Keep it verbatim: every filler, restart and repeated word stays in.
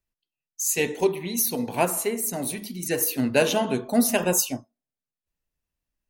Ces produits sont brassés sans utilisation d'agents de conservation.